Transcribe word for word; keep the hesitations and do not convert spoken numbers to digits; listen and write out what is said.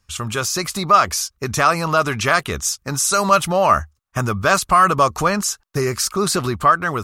from just sixty bucks, Italian leather jackets, and so much more. And the best part about Quince, they exclusively partner with